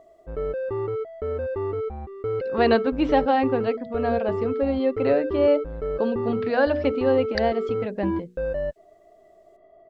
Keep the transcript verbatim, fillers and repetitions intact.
Bueno, tú quizás vas a encontrar que fue una aberración, pero yo creo que como cumplió el objetivo de quedar así crocante.